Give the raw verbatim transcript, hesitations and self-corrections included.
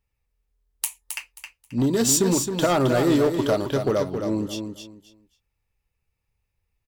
Nina essimu ttaano naye ey'okutaano tekola bulungi.